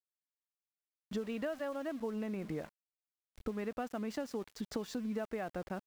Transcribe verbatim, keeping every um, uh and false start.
जो रीडर्स है उन्होंने बोलने नहीं दिया, तो मेरे पास हमेशा सो, सोशल मीडिया पे आता था